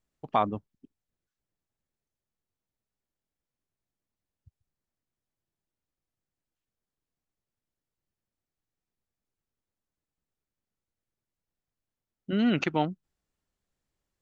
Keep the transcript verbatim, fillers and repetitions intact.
Ocupado. Hum, que bom.